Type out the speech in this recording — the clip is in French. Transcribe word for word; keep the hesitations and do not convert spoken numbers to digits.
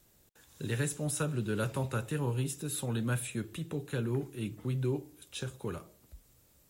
Les responsables de l'attentat terroriste sont les mafieux Pippo Calò et Guido Cercola.